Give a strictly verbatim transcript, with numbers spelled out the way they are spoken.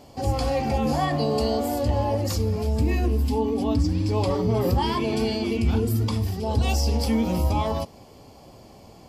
Mother will start to beautiful once you're her. Mother will be pacing the floor. Listen to the fire.